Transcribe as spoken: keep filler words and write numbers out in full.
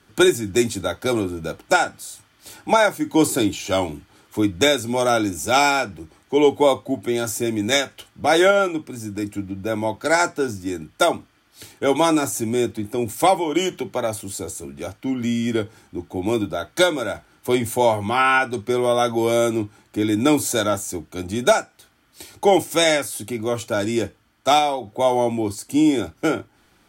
presidente da Câmara dos Deputados, Maia ficou sem chão, foi desmoralizado, colocou a culpa em A C M Neto, baiano, presidente do Democratas de então. Elmar Nascimento, então favorito para a sucessão de Arthur Lira, no comando da Câmara, foi informado pelo alagoano que ele não será seu candidato. Confesso que gostaria, tal qual uma mosquinha,